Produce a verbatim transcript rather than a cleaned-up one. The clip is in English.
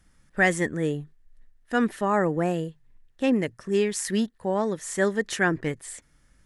Presently, from far away, came the clear, sweet call of silver trumpets.